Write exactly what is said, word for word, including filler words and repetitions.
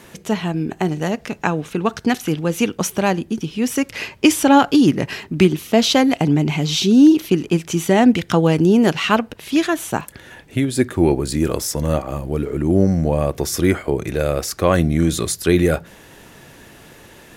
اتهم آنذاك أو في الوقت نفسه الوزير الأسترالي إيدي هيوسك إسرائيل بالفشل المنهجي في الالتزام بقوانين الحرب في غزة. هيوسك هو وزير الصناعة والعلوم، وتصريحه إلى سكاي نيوز أستراليا